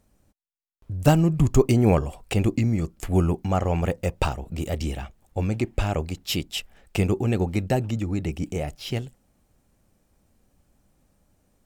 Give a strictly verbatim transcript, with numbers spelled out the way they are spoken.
Dhano duto inyuolo kendo imiyo thuolo maromre e paro gi adiera. Omigi paro gi chich kendo onego gidag gi jowetegi e achiel